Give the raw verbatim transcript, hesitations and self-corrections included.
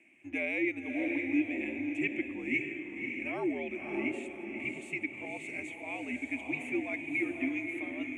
Day and in the world we live in, typically, in our world at least, people see the cross as folly because we feel like we are doing fine